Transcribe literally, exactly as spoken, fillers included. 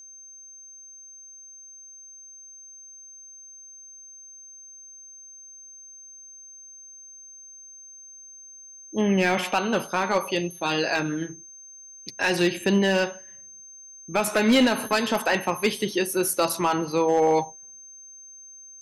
Hm, ja, spannende Frage auf jeden Fall. Ähm, also ich finde, was bei mir in der Freundschaft einfach wichtig ist, ist, dass man so